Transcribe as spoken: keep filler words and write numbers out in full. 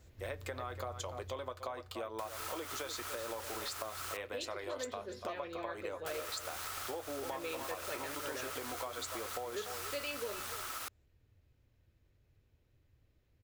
Ja hetken aikaa zombit olivat kaikkialla, oli kyse sitten elokuvista, T V-sarjoista tai vaikkapa videopeleistä. Tuo huuma on haittunut tutusyklin mukaisesti jo pois.